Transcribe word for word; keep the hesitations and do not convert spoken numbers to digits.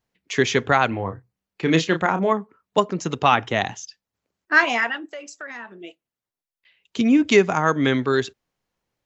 Tricia Proudmoore. Commissioner Proudmoore, welcome to the podcast. Hi, Adam. Thanks for having me. Can you give our members